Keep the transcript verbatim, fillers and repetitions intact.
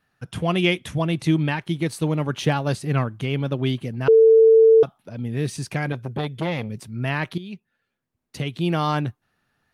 A twenty-eight twenty-two, Mackey gets the win over Chalice in our game of the week. And now, I mean, this is kind of the big game. It's Mackey taking on